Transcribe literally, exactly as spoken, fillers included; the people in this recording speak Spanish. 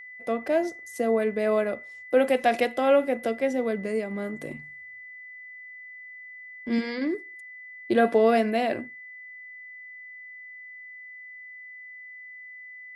tocas se vuelve oro, pero qué tal que todo lo que toques se vuelve diamante. Mm, y lo puedo vender.